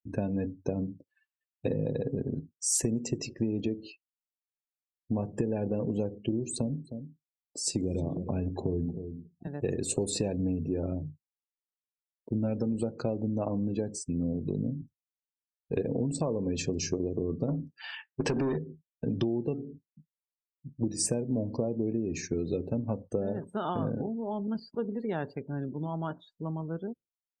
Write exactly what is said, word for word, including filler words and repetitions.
internetten, e, seni tetikleyecek maddelerden uzak durursan, sigara, alkol, evet. e, sosyal medya, bunlardan uzak kaldığında anlayacaksın ne olduğunu. E, onu sağlamaya çalışıyorlar orada. E, tabii doğuda Budistler, monklar böyle yaşıyor zaten. Hatta evet, aa, e, o anlaşılabilir gerçekten. Hani bunu amaçlamaları